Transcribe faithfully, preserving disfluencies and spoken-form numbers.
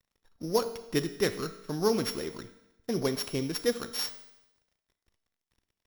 What did it differ from Roman slavery, and whence came this difference?